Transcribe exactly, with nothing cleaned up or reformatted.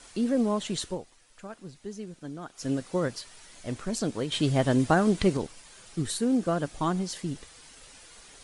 Even while she spoke, Trot was busy with the knots in the cords, and presently she had unbound Tiggle, who soon got upon his feet.